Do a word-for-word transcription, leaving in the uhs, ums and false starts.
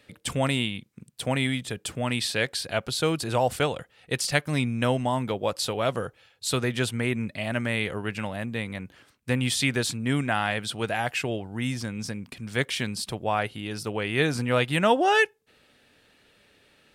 twenty, twenty to twenty-six episodes is all filler. It's technically no manga whatsoever. So they just made an anime original ending, and then you see this new Knives with actual reasons and convictions to why he is the way he is, and you're like, you know what?